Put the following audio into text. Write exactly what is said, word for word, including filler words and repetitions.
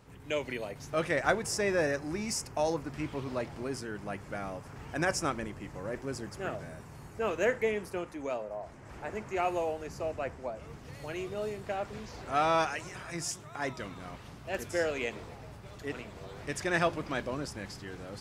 Nobody likes them. Okay, I would say that at least all of the people who like Blizzard like Valve. And that's not many people, right? Blizzard's no. pretty bad. No, their games don't do well at all. I think Diablo only sold like, what, twenty million copies? Uh, I, I don't know. That's it's, barely anything. It, it's going to help with my bonus next year, though.